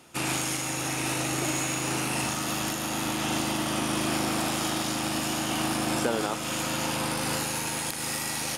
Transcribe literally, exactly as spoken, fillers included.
Is that enough?